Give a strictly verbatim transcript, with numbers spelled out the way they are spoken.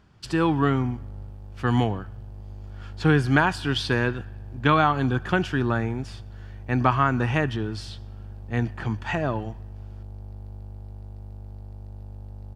Still room for more. So his master said, go out into country lanes and behind the hedges and compel